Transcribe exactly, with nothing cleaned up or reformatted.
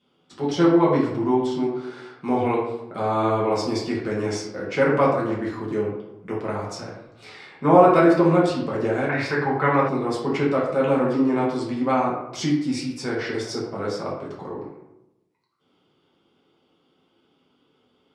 spotřebu, abych v budoucnu mohl uh, vlastně z těch peněz čerpat, aniž bych chodil do práce. No ale tady v tomhle případě, když se koukám na ten rozpočet, tak téhle rodině na to zbývá tři tisíce šest set padesát pět korun.